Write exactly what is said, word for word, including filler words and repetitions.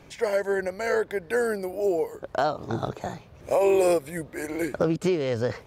driver in America during the war. Oh, okay. I love you, Billy. Love you too, Ezra.